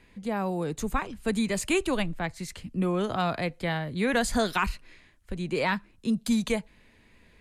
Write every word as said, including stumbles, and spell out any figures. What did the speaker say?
jeg jo tog fejl, fordi der skete jo rent faktisk noget, og at jeg i øvrigt også havde ret, fordi det er en giga